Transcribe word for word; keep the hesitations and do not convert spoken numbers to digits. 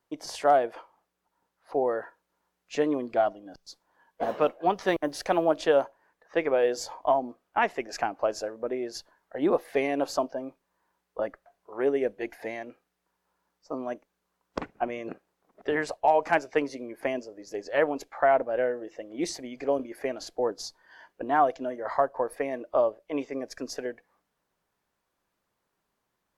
We need to strive for genuine godliness. Uh, but one thing I just kind of want you to think about is, um, I think this kind of applies to everybody, is, are you a fan of something? Like, really a big fan? Something like, I mean, there's all kinds of things you can be fans of these days. Everyone's proud about everything. It used to be you could only be a fan of sports. But now, like, you know, you're a hardcore fan of anything that's considered